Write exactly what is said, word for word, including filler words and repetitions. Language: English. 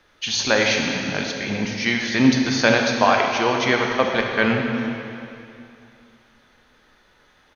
Legislation has been introduced into the Senate by Georgia Republican